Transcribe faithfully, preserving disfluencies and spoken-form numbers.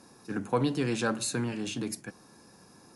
C'est le premier dirigeable semi-rigide expérimenté.